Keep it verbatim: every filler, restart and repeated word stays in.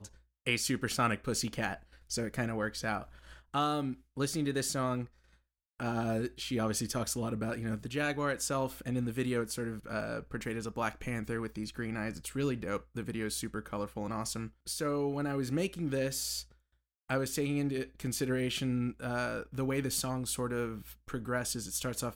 A Supersonic Pussycat, so it kind of works out. Um, listening to this song, uh, she obviously talks a lot about, you know, the Jaguar itself, and in the video it's sort of uh, portrayed as a Black Panther with these green eyes. It's really dope. The video is super colorful and awesome. So when I was making this, I was taking into consideration uh, the way the song sort of progresses. It starts off